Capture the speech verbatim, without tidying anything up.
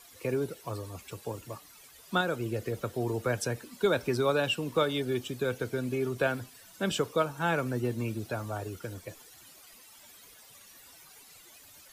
került azonos csoportba. Mára véget ért a Pólópercek. Következő adásunkkal jövő csütörtökön délután, nem sokkal háromnegyed négy után várjuk Önöket.